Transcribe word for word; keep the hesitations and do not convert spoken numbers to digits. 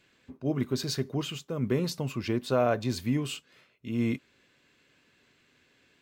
público, esses recursos também estão sujeitos a desvios e